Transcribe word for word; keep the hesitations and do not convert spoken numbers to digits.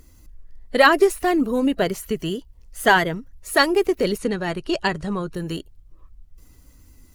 రాజస్థాన్ భూమి పరిస్థితి, సారం, సంగతి తెలిసిన వారికి అర్థమవుతుంది.